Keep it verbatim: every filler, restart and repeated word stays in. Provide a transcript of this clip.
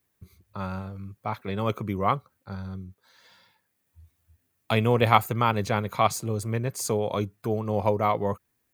um, Backley. I know I could be wrong. Um, I know they have to manage Anna Costello's minutes, so I don't know how that works.